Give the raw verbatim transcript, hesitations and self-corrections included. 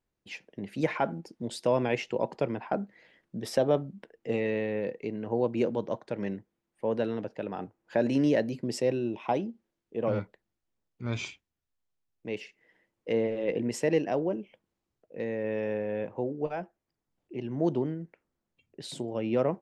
ان في حد مستوى معيشته اكتر من حد بسبب آه، ان هو بيقبض اكتر منه. فهو ده اللي انا بتكلم عنه. خليني اديك مثال حي، ايه اه رأيك؟ ماشي. ماشي. آه، المثال الاول آه، هو المدن الصغيرة